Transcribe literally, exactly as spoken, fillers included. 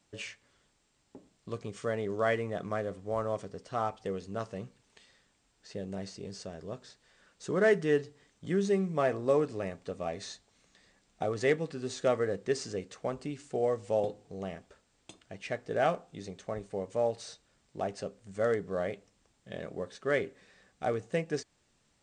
looking for any writing that might have worn off at the top. There was nothing. See how nice the inside looks. So what I did, using my load lamp device, I was able to discover that this is a twenty-four volt lamp. I checked it out using twenty-four volts, lights up very bright, and it works great. I would think this